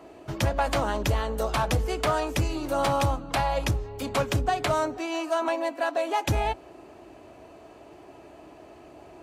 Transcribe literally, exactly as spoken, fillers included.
Me paso jangueando a ver si coincido, ey, y por fin estoy contigo, ma, y nuestra bella que